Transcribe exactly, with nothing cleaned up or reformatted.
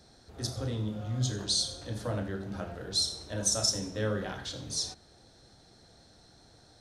is putting users in front of your competitors and assessing their reactions.